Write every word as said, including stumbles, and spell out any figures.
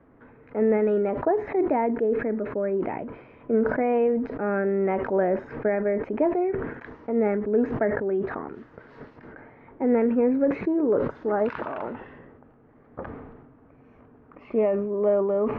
and then a necklace her dad gave her before he died, engraved on necklace forever together, and then blue sparkly toms. And then here's what she looks like. Oh. She has little, little